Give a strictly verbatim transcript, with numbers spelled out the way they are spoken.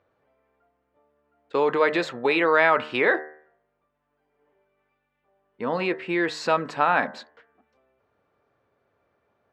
So do I just wait around here? He only appears sometimes.